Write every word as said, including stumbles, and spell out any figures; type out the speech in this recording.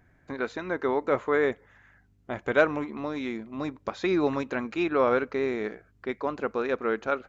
sensación de que Boca fue a esperar muy, muy, muy pasivo, muy tranquilo, a ver qué, qué contra podía aprovechar